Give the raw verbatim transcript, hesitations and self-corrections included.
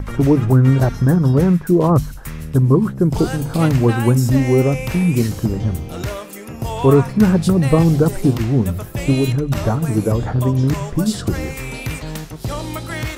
It was when that man ran to us. The most important time was when you were attending to him. For if you had not bound up his wounds, he would have died without having made peace with you.